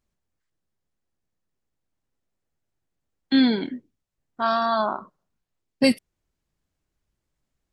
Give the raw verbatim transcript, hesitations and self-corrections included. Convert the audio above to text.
嗯，啊，对，